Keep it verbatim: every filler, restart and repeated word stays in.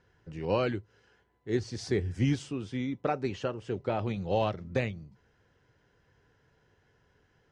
de óleo, esses serviços e para deixar o seu carro em ordem.